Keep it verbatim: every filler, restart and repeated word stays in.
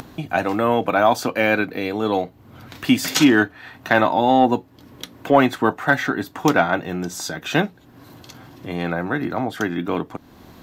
I don't know, but I also added a little piece here, kind of all the points where pressure is put on in this section. And I'm ready, almost ready to go to put